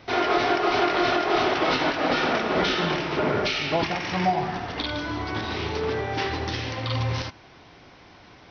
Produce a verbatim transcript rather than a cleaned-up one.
Go back some more.